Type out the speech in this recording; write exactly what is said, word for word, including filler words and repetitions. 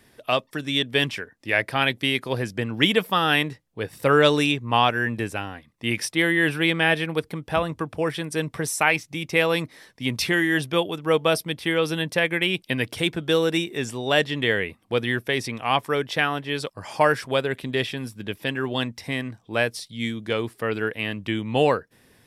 Up for the adventure. The iconic vehicle has been redefined with thoroughly modern design. The exterior is reimagined with compelling proportions and precise detailing. The interior is built with robust materials and integrity, and the capability is legendary. Whether you're facing off-road challenges or harsh weather conditions, the Defender one ten lets you go further and do more.